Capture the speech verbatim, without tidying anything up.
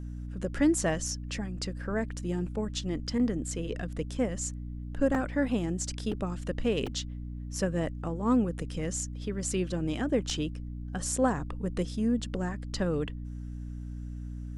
The princess, trying to correct the unfortunate tendency of the kiss, put out her hands to keep off the page, so that, along with the kiss, he received on the other cheek a slap with the huge black toad.